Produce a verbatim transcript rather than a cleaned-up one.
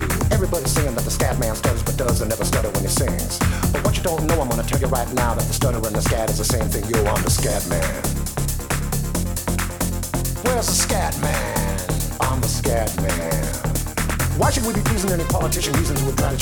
Everybody's saying that the scat man stutters but doesn't never stutter when he sings. But what you don't know, I'm gonna tell you right now that the stutter and the scat is the same thing. Yo, I'm the scat man. Where's the scat man? I'm the scat man. Why should we be pleasing any politician reasons who would try to